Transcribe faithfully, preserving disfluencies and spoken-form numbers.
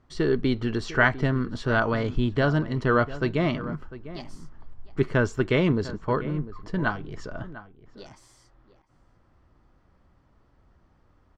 it would be to distract him so that way he doesn't interrupt the game. Yes. Because the game is important to Nagisa. Yes.